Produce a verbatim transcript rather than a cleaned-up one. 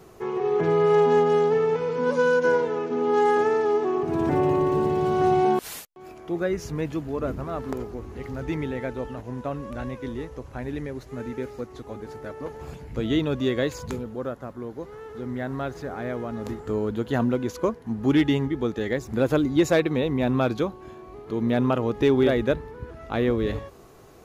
तो गाइस मैं जो बोल रहा था ना आप लोगों को, एक नदी मिलेगा जो अपना होम टाउन जाने के लिए, तो फाइनली मैं उस नदी पे पहुंच चुका हूँ, देख सकते हैं आप लोग। तो यही नदी है गाइस जो मैं बोल रहा था आप लोगों को, जो म्यांमार से आया हुआ नदी, तो जो कि हम लोग इसको बुरी डिंग भी बोलते हैं गाइस। दरअसल ये साइड में म्यांमार जो, तो म्यांमार होते हुए इधर आए हुए हैं।